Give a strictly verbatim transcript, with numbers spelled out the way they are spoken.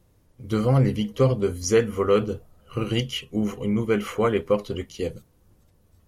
Devant les victoires de Vsevolod, Rurik ouvre une nouvelle fois les portes de Kiev.